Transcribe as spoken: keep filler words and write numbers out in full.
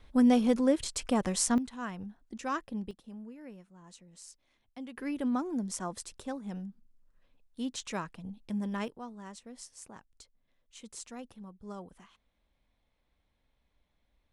When they had lived together some time, the Draken became weary of Lazarus, and agreed among themselves to kill him. Each Draken, in the night while Lazarus slept, should strike him a blow with a